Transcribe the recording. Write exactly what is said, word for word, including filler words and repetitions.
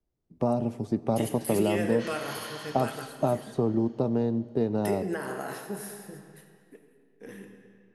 Párrafos y párrafos Escribe de hablando párrafos, de abs- párrafos. absolutamente De nada. nada.